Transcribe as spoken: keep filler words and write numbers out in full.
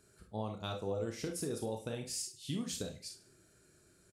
on at the letter should say as well, thanks, huge thanks